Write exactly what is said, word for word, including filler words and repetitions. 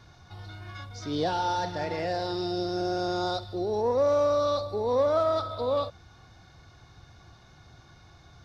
Siyataren o o o